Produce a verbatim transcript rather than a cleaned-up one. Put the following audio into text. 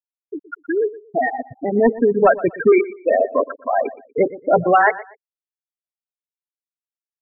Creek cat, and this is what the creek bed looks like. It's a black